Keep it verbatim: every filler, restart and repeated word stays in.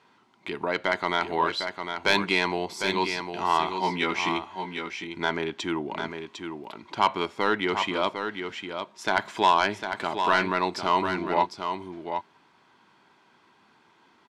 Get right back on that Get horse. Right back on that ben horse. Gamble, ben singles, Gamble, uh, singles home Yoshi, uh, home Yoshi, and that made it two to one. That made it two to one. Top of the third, Yoshi up. Third, Yoshi up. Sack fly. Sack got fly. Brian Reynolds got home. Brian Reynolds home. Who walked.